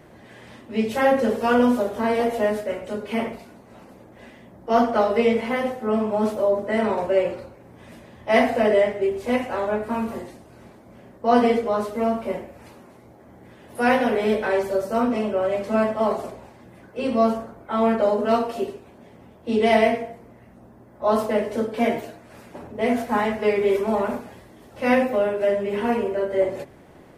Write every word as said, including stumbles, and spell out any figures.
We tried to follow the tire tracks back to camp, but the wind had blown most of them away. After that, we checked our compass, but it was broken. Finally, I saw something running toward us. It was our dog Rocky. He led us back to camp. Next time, we'll be more careful when we hide in the desert.